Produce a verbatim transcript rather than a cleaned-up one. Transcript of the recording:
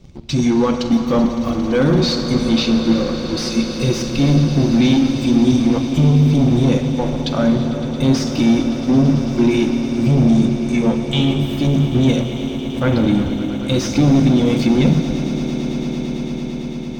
Do you want to become a nurse? Initial blood. Est-ce que vous voulez venir infirmière part-time? Est-ce que vous voulez venir infirmière? Finally, est-ce que vous voulez venir infirmière?